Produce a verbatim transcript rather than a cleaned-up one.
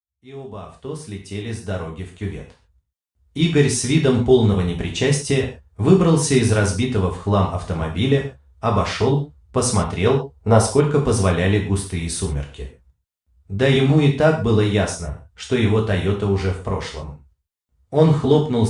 и оба авто слетели с дороги в кювет. Игорь с видом полного непричастия выбрался из разбитого в хлам автомобиля, обошел, посмотрел, насколько позволяли густые сумерки. Да ему и так было ясно, что его Тойота уже в прошлом. Он хлопнул